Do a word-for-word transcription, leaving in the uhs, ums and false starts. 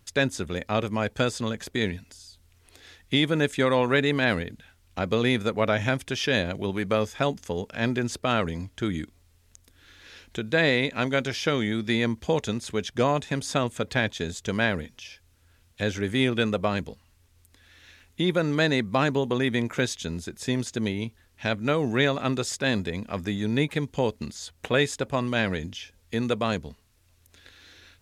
extensively out of my personal experience. Even if you're already married, I believe that what I have to share will be both helpful and inspiring to you. Today, I'm going to show you the importance which God Himself attaches to marriage, as revealed in the Bible. Even many Bible-believing Christians, it seems to me, have no real understanding of the unique importance placed upon marriage in the Bible.